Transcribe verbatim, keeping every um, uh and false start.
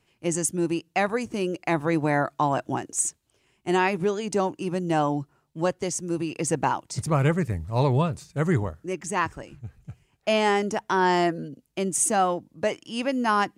is this movie, Everything Everywhere All at Once. And I really don't even know what this movie is about. It's about everything, all at once, everywhere. Exactly. and um, and so, but even not